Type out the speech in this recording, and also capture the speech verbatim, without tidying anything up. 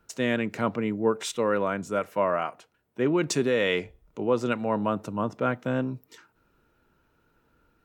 Stan and company worked storylines that far out. They would today, but wasn't it more month to month back then?